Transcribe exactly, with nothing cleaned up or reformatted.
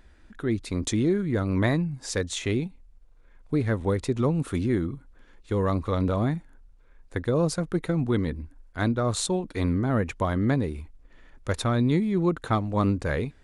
"Greeting to you, young men," said she. "We have waited long for you, your uncle and I. The girls have become women, and are sought in marriage by many, but I knew you would come one day.